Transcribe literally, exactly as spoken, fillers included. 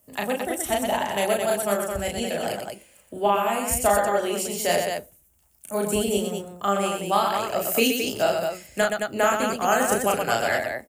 I wouldn't pretend that, and I wouldn't want to from it either. Like, like, why start a relationship or dating on a lie of faking, of not, not, not being honest with one another?